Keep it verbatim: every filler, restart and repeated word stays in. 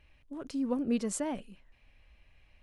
What do you want me to say?